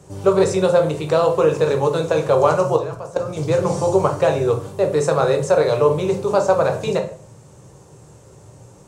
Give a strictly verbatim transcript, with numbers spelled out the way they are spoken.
Los vecinos damnificados por el terremoto en Talcahuano podrán pasar un invierno un poco más cálido. La empresa Mademsa regaló mil estufas a parafina